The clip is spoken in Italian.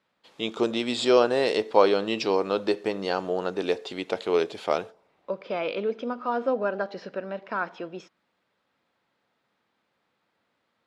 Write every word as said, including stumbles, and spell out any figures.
in condivisione e poi ogni giorno depenniamo una delle attività che volete fare. Ok, e l'ultima cosa, ho guardato i supermercati, ho visto